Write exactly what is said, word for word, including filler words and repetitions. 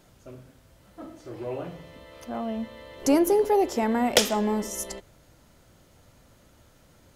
So, so rolling? Rolling. Dancing for the camera is almost